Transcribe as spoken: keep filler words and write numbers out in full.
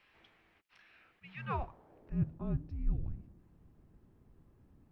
You know that ideally